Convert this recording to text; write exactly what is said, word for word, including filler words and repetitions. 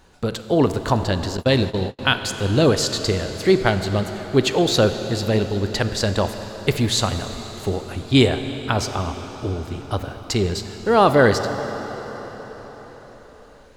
But all of the content is available at the lowest tier, three pounds a month, which also is available with ten percent off if you sign up for a year, as are all the other tiers. There are various